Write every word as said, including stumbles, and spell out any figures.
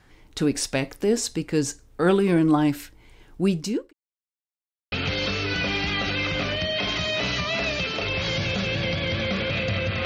to expect this, because earlier in life, we do.